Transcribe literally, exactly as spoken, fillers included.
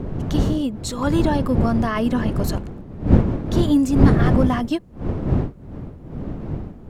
केही जलिरहेको गन्ध आइरहेको छ। के इन्जिनमा आगो लाग्यो?